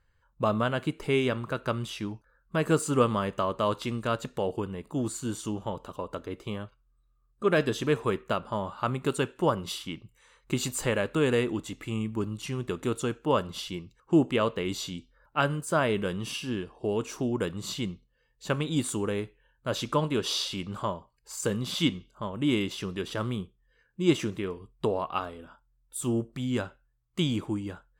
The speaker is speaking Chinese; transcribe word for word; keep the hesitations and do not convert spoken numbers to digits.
慢慢啊去体验甲感受。麦克斯伦嘛会豆豆增加这部分的故事书吼，读互大家听。过来就是要回答吼，虾米叫做半神？其实册内底咧有一篇文章就叫做半神，副标题是安在人世，活出人性。啥物意思咧？若是讲到神吼，神性吼，你会想到啥物？你会想到大爱啦、慈悲啊、智慧啊，